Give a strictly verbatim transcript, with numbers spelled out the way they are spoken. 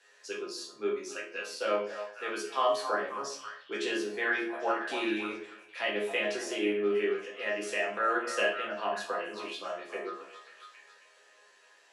It was movies like this. So, there was Palm Springs, which is a very quirky kind of fantasy movie with Andy Samberg set in Palm Springs, which is one of my favorite